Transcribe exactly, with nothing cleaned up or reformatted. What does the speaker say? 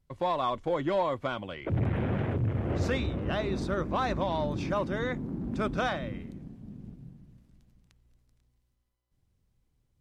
Fallout for your family. See a survival shelter today.